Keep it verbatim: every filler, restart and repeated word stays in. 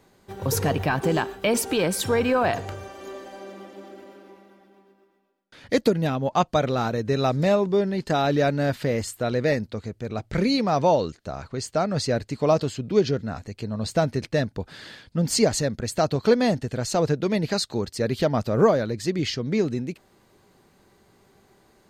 O scaricate la S B S Radio app. E torniamo a parlare della Melbourne Italian Festa, l'evento che per la prima volta quest'anno si è articolato su due giornate che, nonostante il tempo non sia sempre stato clemente, tra sabato e domenica scorsi ha richiamato al Royal Exhibition Building di